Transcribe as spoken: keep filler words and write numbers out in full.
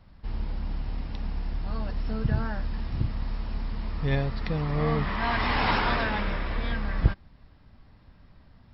Oh, it's so dark. Yeah, it's kind of hard. Oh,